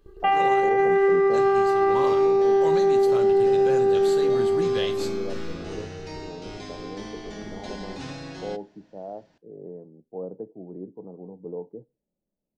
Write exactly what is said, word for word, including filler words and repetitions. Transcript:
Or maybe it's time to take advantage of Sabre's rebates. O quizás eh, poderte cubrir con algunos bloques